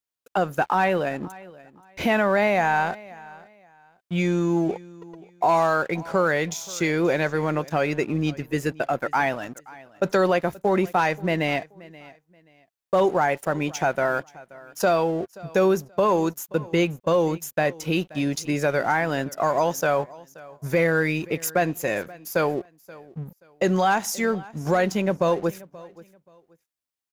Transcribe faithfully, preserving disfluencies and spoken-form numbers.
of the island. Panarea, you are encouraged to, and everyone will tell you that you need to visit the other islands, but they're like a forty-five minute boat ride from each other. So those boats, the big boats that take you to these other islands, are also very expensive. So unless you're renting a boat with